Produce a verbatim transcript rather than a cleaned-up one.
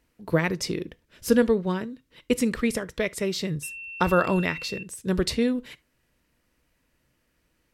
gratitude. So number one, it's increased our expectations of our own actions. Number two,